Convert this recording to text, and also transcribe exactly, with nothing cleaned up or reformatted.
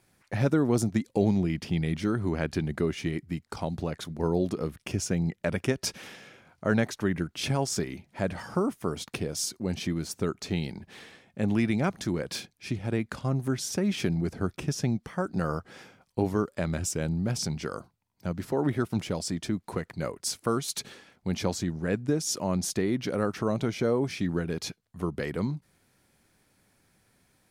Heather wasn't the only teenager who had to negotiate the complex world of kissing etiquette. Our next reader, Chelsea, had her first kiss when she was thirteen. And leading up to it, she had a conversation with her kissing partner over M S N Messenger. Now, before we hear from Chelsea, two quick notes. First, when Chelsea read this on stage at our Toronto show, she read it verbatim.